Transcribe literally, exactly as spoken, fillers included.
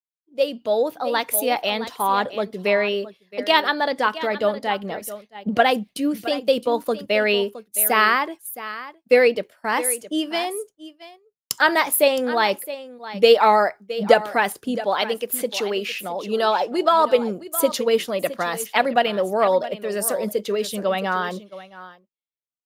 They both, they Alexia both, and Alexia Todd, and looked Todd very, looked very, again, I'm not a doctor, again, I, don't diagnose, doctor I don't diagnose, but I do but think I they do both looked very, both looked very sad, sad, very depressed, very depressed even. even. I'm not saying, I'm like, not saying like they are they depressed are people. Depressed I think it's situational. Think it's situational. You know, like we've all you know, been like, we've situationally all been depressed. Situationally Everybody depressed. in the world, Everybody if there's a certain situation, situation going, on, going on,